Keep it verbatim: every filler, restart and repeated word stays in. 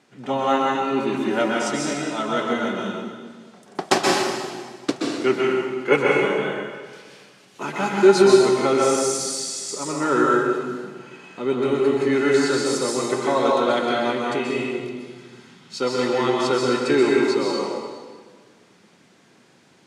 Darn, if you haven't seen it, I recommend it. Good food, good food. I got this one because I'm a nerd. I've been doing computers since I went to college back in nineteen seventy-one, seventy-two, so